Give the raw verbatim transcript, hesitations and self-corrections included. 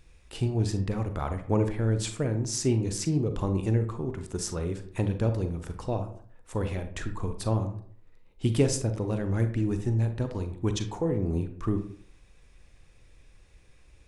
King was in doubt about it. One of Herod's friends, seeing a seam upon the inner coat of the slave, and a doubling of the cloth, for he had two coats on, he guessed that the letter might be within that doubling, which accordingly proved